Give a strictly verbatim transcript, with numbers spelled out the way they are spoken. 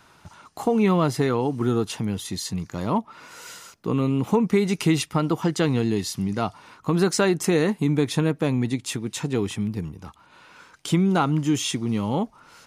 콩 이용하세요. 무료로 참여할 수 있으니까요. 또는 홈페이지 게시판도 활짝 열려 있습니다. 검색 사이트에 인백션의 백뮤직 치고 찾아오시면 됩니다. 김남주 씨군요.